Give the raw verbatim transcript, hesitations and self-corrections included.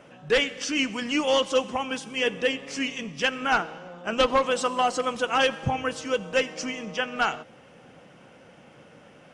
Date tree, will you also promise me a date tree in Jannah? And the Prophet ﷺ said, I promise you a date tree in Jannah.